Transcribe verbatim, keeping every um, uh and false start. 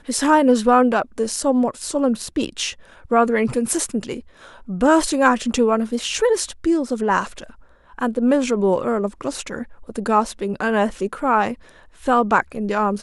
His Highness wound up this somewhat solemn speech rather inconsistently, bursting out into one of his shrillest peals of laughter, and the miserable Earl of Gloucester, with a gasping, unearthly cry, fell back in the arms